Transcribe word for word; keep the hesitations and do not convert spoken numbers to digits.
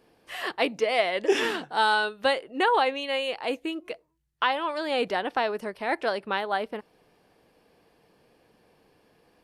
I did. Um, but no, I mean, I, I think I don't really identify with her character. Like, my life and